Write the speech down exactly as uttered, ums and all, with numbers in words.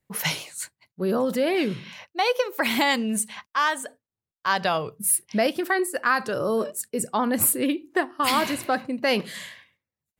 face. We all do. Making friends as adults. Making friends as adults is honestly the hardest fucking thing.